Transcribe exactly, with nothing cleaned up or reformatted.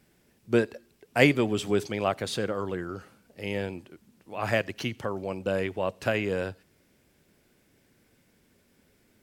But Ava was with me, like I said earlier, and I had to keep her one day while Taya